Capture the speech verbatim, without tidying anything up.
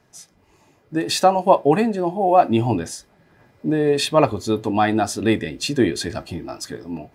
で、下の方は、オレンジの方は日本です。で、しばらくずっとマイナス ゼロてんいち という政策金利なんですけれども、